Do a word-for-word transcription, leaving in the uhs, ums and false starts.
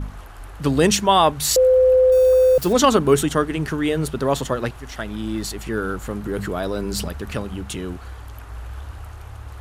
the lynch mobs, the lynch mobs are mostly targeting Koreans, but they're also targeting, like, if you're Chinese, if you're from Ryukyu Islands, like, they're killing you too.